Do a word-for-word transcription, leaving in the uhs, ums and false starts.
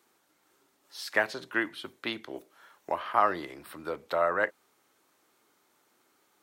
Scattered groups of people were hurrying from the direct